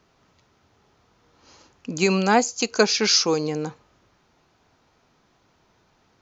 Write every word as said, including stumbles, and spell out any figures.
гимнастика шишонина